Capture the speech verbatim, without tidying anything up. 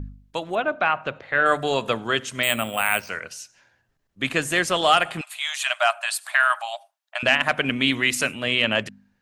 But what about the parable of the rich man and Lazarus? Because there's a lot of confusion about this parable, and that happened to me recently, and I did